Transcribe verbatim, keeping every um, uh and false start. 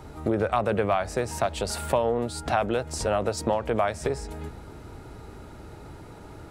with other devices such as phones, tablets and other smart devices.